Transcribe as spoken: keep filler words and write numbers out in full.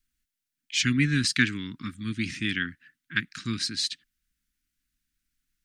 Show me the schedule of movie theater at closest.